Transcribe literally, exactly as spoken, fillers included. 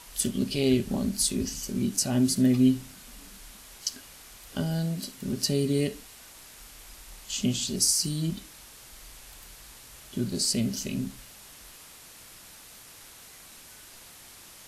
duplicate it one, two, three times maybe, and rotate it, change the seed, do the same thing.